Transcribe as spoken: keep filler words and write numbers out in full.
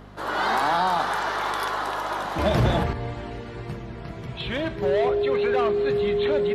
啊！学佛就是让自己彻底。